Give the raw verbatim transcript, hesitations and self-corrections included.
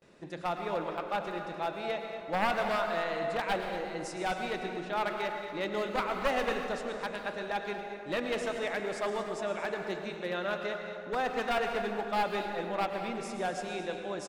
الانتخابية والمحطات الانتخابية، وهذا ما جعل انسيابية المشاركة، لأنه البعض ذهب للتصويت حقيقة لكن لم يستطيع أن يصوت بسبب عدم تجديد بياناته. وكذلك بالمقابل المراقبين السياسيين للقوى